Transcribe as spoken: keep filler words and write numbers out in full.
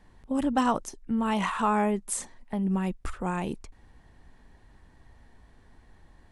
What about my heart and my pride?